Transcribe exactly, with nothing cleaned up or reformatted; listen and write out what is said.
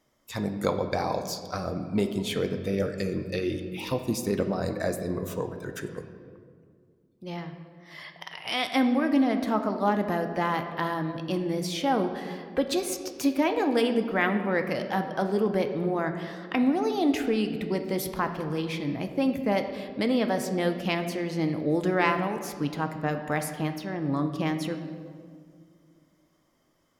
kind of go about um, making sure that they are in a healthy state of mind as they move forward with their treatment. Yeah. And we're going to talk a lot about that um, in this show. But just to kind of lay the groundwork a, a little bit more, I'm really intrigued with this population. I think that many of us know cancers in older adults. We talk about breast cancer and lung cancer.